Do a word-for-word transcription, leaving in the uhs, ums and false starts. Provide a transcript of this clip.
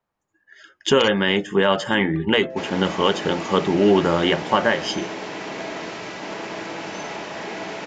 这类酶主要参与类固醇的合成和毒物的氧化代谢。